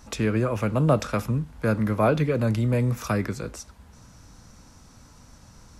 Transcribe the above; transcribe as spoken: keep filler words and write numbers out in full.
Materie aufeinandertreffen, werden gewaltige Energiemengen freigesetzt.